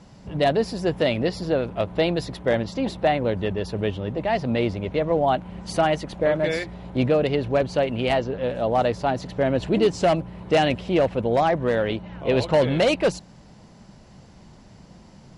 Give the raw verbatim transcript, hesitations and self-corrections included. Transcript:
Now, this is the thing. This is a, a famous experiment. Steve Spangler did this originally. The guy's amazing. If you ever want science experiments, okay. you go to his website, and he has a, a lot of science experiments. We did some down in Kiel for the library. It was oh, okay. called Make a